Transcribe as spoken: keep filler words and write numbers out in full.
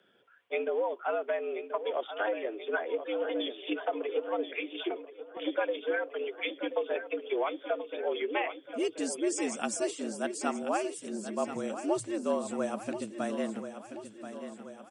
in the world other than probably Australians. You know, if you, when you see somebody, everyone greets you. You go to Europe and you greet people that think you want something or you're mad. He dismisses assertions that some whites in Zimbabwe, mostly those who were affected by land,